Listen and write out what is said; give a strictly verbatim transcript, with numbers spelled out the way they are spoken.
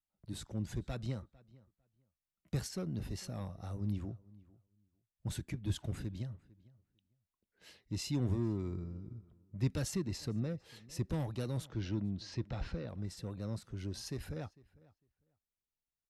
de ce qu'on ne fait pas bien. Personne ne fait ça à haut niveau. On s'occupe de ce qu'on fait bien. Et si on veut dépasser des sommets, c'est pas en regardant ce que je ne sais pas faire, mais c'est en regardant ce que je sais faire.